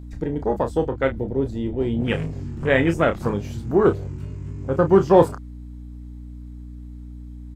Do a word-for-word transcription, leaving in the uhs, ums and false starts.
прямиков особо как бы вроде его и нет. Я не знаю, пацаны, что сейчас будет. Это будет жестко.